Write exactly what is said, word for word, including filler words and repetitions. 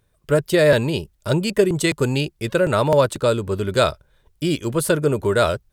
ప్రత్యయాన్ని అంగీకరించే కొన్ని ఇతర నామవాచకాలు బదులుగా ఈ ఉపసర్గను కూడా